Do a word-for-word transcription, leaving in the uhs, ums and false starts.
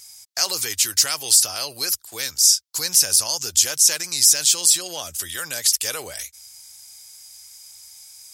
Elevate your travel style with Quince. Quince has all the jet-setting essentials you'll want for your next getaway.